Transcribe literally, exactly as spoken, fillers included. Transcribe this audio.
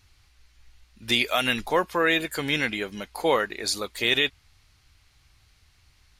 The unincorporated community of McCord is located